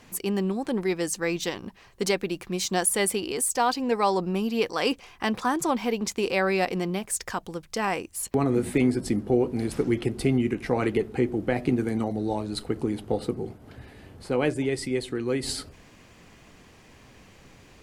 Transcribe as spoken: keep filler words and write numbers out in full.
in the Northern Rivers region. The Deputy Commissioner says he is starting the role immediately and plans on heading to the area in the next couple of days. One of the things that's important is that we continue to try to get people back into their normal lives as quickly as possible. So as the S E S release